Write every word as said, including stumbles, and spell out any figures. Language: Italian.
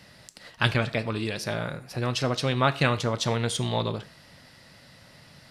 Anche perché, voglio dire, se, se non ce la facciamo in macchina non ce la facciamo in nessun modo.